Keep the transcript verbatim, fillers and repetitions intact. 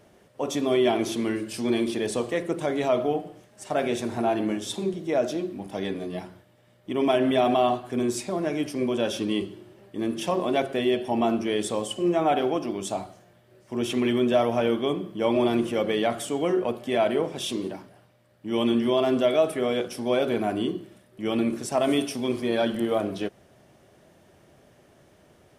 어찌 너희 양심을 죽은 행실에서 깨끗하게 하고 살아계신 하나님을 섬기게 하지 못하겠느냐. 이로 말미암아 그는 새 언약의 중보자시니 이는 첫 언약 때의 범한 죄에서 속량하려고 주구사 부르심을 입은 자로 하여금 영원한 기업의 약속을 얻게 하려 하심이라. 유언은 유언한 자가 되어야, 죽어야 되나니 유언은 그 사람이 죽은 후에야 유효한즉